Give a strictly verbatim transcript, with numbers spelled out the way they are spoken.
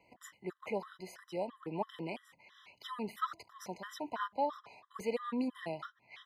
le chlorure de sodium, le manganèse, qui ont une forte concentration par rapport aux éléments mineurs.